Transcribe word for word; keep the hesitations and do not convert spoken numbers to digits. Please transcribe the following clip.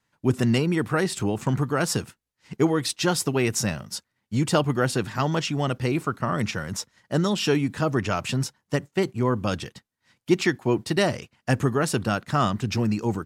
with the Name Your Price tool from Progressive. It works just the way it sounds. You tell Progressive how much you want to pay for car insurance, and they'll show you coverage options that fit your budget. Get your quote today at progressive dot com to join the over